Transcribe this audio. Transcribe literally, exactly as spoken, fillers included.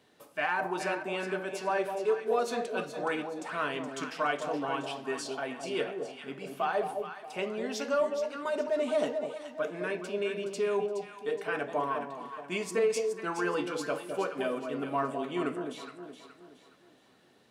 Fad was at the end of its life, it wasn't a great time to try to launch this idea. Maybe five, ten years ago, it might have been a hit. But in nineteen eighty-two, it kind of bombed. These days, they're really just a footnote in the Marvel Universe.